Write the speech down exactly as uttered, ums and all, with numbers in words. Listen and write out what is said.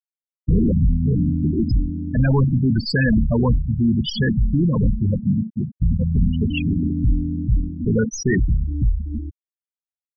And I want to do the same. I want to do the shape too. I want to have a shape. So that's it.